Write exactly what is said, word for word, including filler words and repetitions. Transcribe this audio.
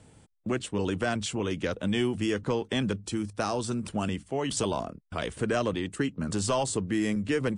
which will eventually get a new vehicle in the two thousand twenty-four salon. High-fidelity treatment is also being given